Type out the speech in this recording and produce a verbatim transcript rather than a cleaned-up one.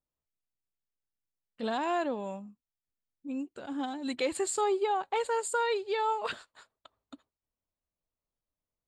Claro. Ent- Ajá, de que ese soy yo, ese soy yo.